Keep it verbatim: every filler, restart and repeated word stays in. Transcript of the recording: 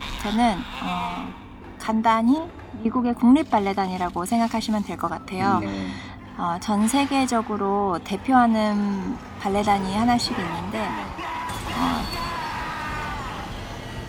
저는 어, 간단히 미국의 국립발레단이라고 생각하시면 될 것 같아요. 네. 어, 전 세계적으로 대표하는 발레단이 하나씩 있는데 어,